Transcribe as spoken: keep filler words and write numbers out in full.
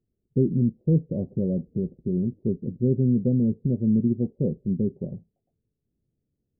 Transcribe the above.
Bateman's first archaeological experience was observing the demolition of a medieval church in Bakewell.